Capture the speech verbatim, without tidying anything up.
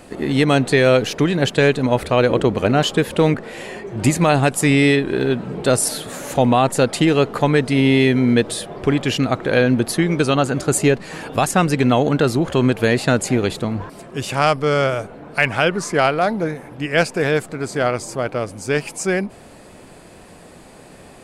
Jemand, der Studien erstellt im Auftrag der Otto-Brenner-Stiftung. Diesmal hat sie äh, das Format Satire, Comedy mit politischen aktuellen Bezügen besonders interessiert. Was haben Sie genau untersucht und mit welcher Zielrichtung? Ich habe ein halbes Jahr lang, die erste Hälfte des Jahres zweitausendsechzehn,